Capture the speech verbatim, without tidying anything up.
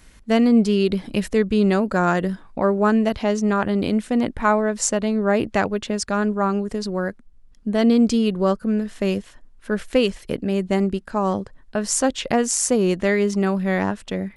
Then indeed, if there be no God, or one that has not an infinite power of setting right that which has gone wrong with his work, then indeed welcome the faith, for faith it may then be called, of such as say there is no hereafter.